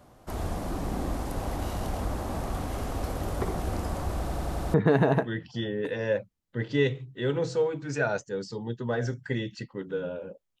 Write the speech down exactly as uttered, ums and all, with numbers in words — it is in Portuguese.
Porque é, porque eu não sou um entusiasta, eu sou muito mais o crítico da.